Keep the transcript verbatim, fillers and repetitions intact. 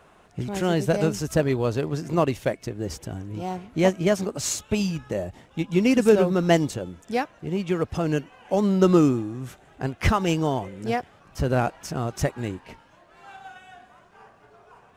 He tries, tries that. That's the Temi was. It was. It's not effective this time. He, yeah. He, has, he hasn't got the speed there. You, you need a bit Slow. of momentum. Yep. You need your opponent on the move and coming on yep. to that uh, technique.